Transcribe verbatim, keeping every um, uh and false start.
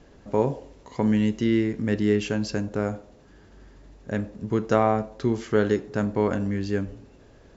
Community Mediation Centre and Buddha Tooth Relic Temple and Museum